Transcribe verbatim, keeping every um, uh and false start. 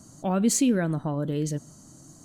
Obviously around the holidays,